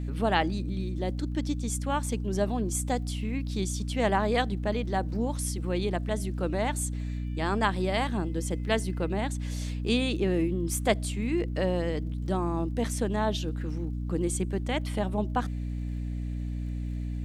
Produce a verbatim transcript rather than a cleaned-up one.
Voilà, li, li, la toute petite histoire, c'est que nous avons une statue qui est située à l'arrière du palais de la Bourse. Si vous voyez la place du commerce, il y a un arrière de cette place du commerce et euh, une statue euh, d'un personnage que vous connaissez peut-être, fervent partisane